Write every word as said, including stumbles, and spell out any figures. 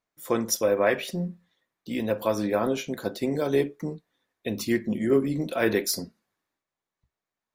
von zwei Weibchen, die in der brasilianischen Caatinga lebten, enthielten überwiegend Eidechsen.